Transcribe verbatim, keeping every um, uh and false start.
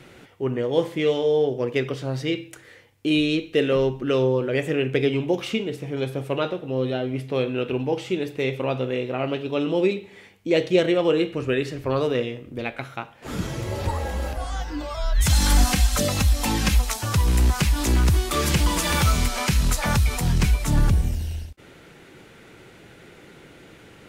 un negocio o cualquier cosa así. Y te lo, lo, lo voy a hacer en el pequeño unboxing. Estoy haciendo este formato, como ya habéis visto en el otro unboxing, este formato de grabarme aquí con el móvil. Y aquí arriba veréis, pues veréis el formato de, de la caja.